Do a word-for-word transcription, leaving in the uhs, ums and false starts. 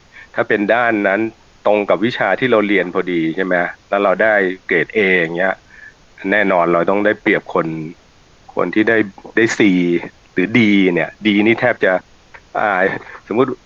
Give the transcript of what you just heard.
ถ้าเป็นด้านนั้นตรงกับวิชาที่เราเรียนพอดีใช่ไหมแล้วเราได้เกรด A อย่างเงี้ยแน่นอนเราต้องได้เปรียบคนคนที่ได้ได้ C หรือ D เนี่ย D นี่แทบจะอ่าสมมุติ